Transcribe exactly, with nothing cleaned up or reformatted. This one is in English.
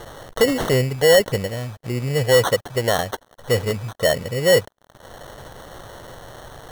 Pretty soon the boy came in, leading the horse up to the lodge, so him he sat in the road.